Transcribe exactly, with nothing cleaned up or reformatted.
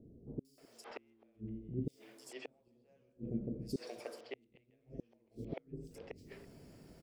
différents usages qui sont pratiqués et également des gens qui sont